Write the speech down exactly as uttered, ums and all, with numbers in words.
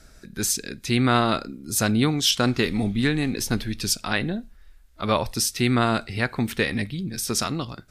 Das Thema Sanierungsstand der Immobilien ist natürlich das eine, aber auch das Thema Herkunft der Energien ist das andere.